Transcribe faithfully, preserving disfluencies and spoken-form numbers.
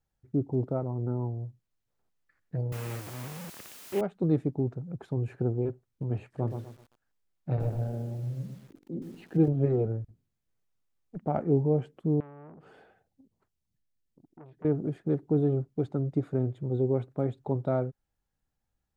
dificultar ou não. eh, eu acho que não dificulta a questão de escrever, mas pronto. Eh, escrever, epá, eu gosto, eu escrevo, eu escrevo coisas bastante diferentes, mas eu gosto mais de contar